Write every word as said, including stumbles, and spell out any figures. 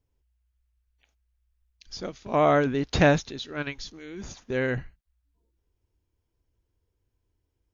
So far, the test is running smooth. There